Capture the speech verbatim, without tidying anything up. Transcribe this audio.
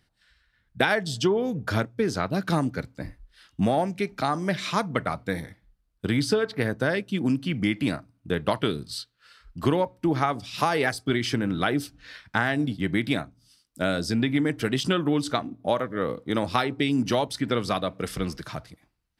Dads जो घर पे ज्यादा काम करते हैं, मॉम के काम में हाथ बटाते हैं, रिसर्च कहता है कि उनकी बेटियां, their daughters, grow up to have high aspiration in life, and ये बेटियां uh, जिंदगी में ट्रेडिशनल रोल्स कम और you know high paying jobs की तरफ ज्यादा प्रेफरेंस दिखाती हैं.